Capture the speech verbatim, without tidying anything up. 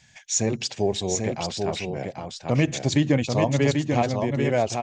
Selbstvorsorge, Selbstvorsorge austauschen, austauschen. Damit das Video nicht zu lang wird, teilen wir jeweils